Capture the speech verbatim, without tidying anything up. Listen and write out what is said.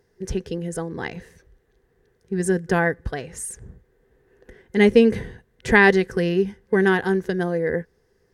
and taking his own life. He was a dark place. And I think, tragically, we're not unfamiliar